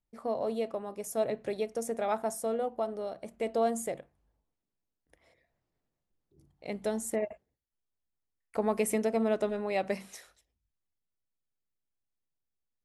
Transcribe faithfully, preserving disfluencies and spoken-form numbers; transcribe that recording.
dijo, oye, como que so- el proyecto se trabaja solo cuando esté todo en cero. Entonces, como que siento que me lo tomé muy a pecho.